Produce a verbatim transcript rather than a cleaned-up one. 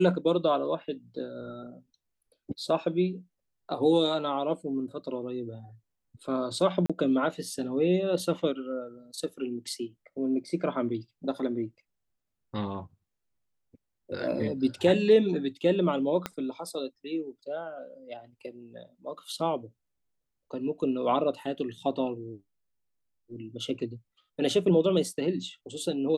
لك برضه على واحد آه، صاحبي، هو انا اعرفه من فتره قريبه يعني. فصاحبه كان معاه في الثانويه، سافر آه، سافر المكسيك، ومن المكسيك راح امريكا، دخل امريكا. اه آه، بيتكلم بيتكلم عن المواقف اللي حصلت ليه وبتاع، يعني كان مواقف صعبه، كان ممكن يعرض حياته للخطر والمشاكل دي. انا شايف الموضوع ما يستاهلش، خصوصا ان هو